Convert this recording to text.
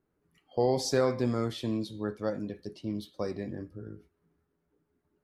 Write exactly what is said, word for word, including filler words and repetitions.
Wholesale demotions were threatened if the teams' play didn't improve.